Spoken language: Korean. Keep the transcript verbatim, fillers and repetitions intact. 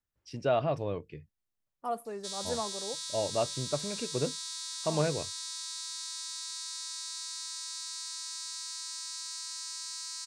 진짜 하나 더 넣어볼게. 알았어, 이제 어, 마지막으로. 어, 나 지금 딱 생각했거든? 한번 어. 해봐.